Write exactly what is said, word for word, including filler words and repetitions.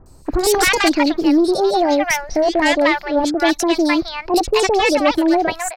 Upon my speaking him, he immediately arose, purred loudly, rubbed against my hand, and appeared delighted with my notice.